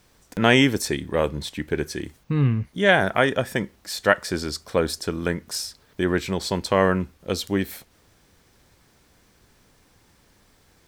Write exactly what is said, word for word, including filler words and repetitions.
naivety rather than stupidity. Hmm. Yeah, I, I think Strax is as close to Lynx, the original Sontaran, as we've